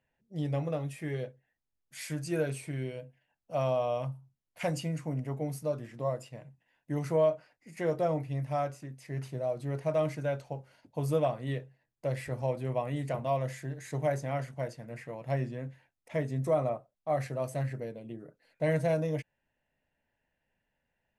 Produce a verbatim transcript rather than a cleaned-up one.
你能不能去实际的去呃看清楚你这公司到底是多少钱？比如说这个段永平他提其实提到，就是他当时在投投资网易的时候，就网易涨到了十十块钱、二十块钱的时候，他已经他已经赚了二十到三十倍的利润，但是在那个